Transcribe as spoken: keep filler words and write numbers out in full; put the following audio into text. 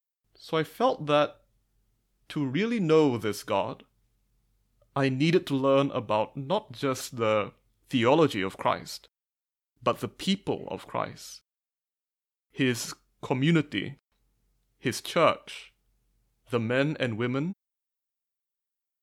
So I felt that to really know this God, I needed to learn about not just the theology of Christ, but the people of Christ, his community, his church, the men and women